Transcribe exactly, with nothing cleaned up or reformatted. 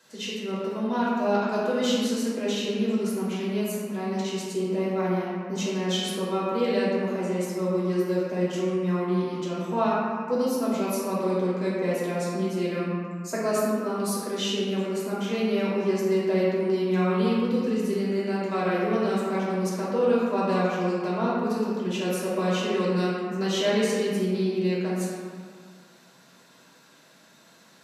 четвёртого марта о готовящемся сокращении водоснабжения центральных частей Тайваня. Начиная с шестого апреля домохозяйства в уездах Тайчжун, Мяоли и Чжанхуа будут снабжаться водой только пять раз в неделю. Согласно плану сокращения водоснабжения, уезды Тайдун и Мяоли будут разделены на два района, в каждом из которых вода в жилых домах будет отключаться поочередно в начале, середине или конце